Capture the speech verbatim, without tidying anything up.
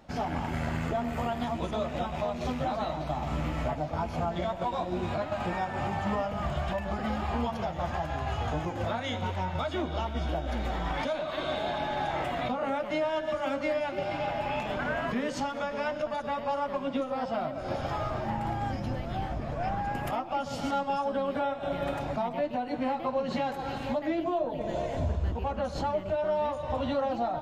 Sama yang ukurannya untuk sebelas juta. Bagas Asral yang dengan tujuan memberi uang dan makan untuk lari maju lapis ganti. Perhatian, perhatian disampaikan kepada para pengunjuk rasa. Atas nama undang-undang, kami dari pihak kepolisian menghimbau kepada saudara pengunjuk rasa